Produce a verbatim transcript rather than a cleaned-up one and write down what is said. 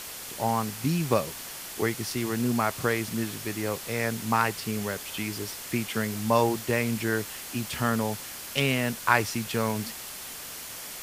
on Vevo, where you can see Renew My Praise music video and my team reps Jesus, featuring Mo, Danger, Eternal, and Icy Jones.